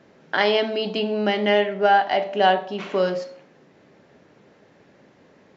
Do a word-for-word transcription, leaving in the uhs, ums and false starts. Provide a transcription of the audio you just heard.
I am meeting Minerva at Clarke Quay first.